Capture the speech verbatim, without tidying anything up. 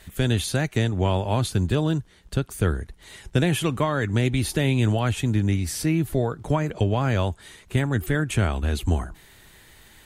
finished second, while Austin Dillon took third. The National Guard may be staying in Washington, D C for quite a while. Cameron Fairchild has more.